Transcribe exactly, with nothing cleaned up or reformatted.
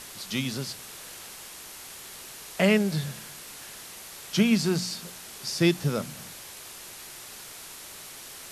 It's Jesus. And Jesus said to them,